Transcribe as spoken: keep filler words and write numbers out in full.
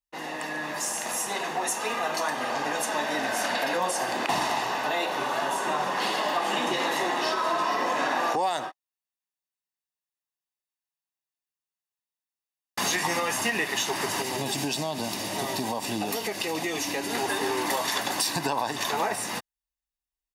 Сняли бой спринт нормально, он берется по отдельности. Колеса, треки, Хуан. Жизненного стиля или что? Ну тебе же надо, как ты вафли ешь. А ну как я у девочки открыл вафли. Давай. Давай.